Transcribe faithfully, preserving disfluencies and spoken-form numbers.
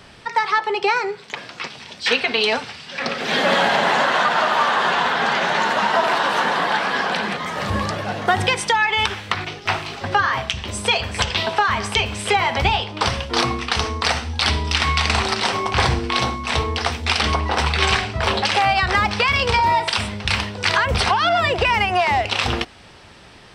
Let that happen again. She could be you. Let's get started. Five, six, five, six, seven, eight.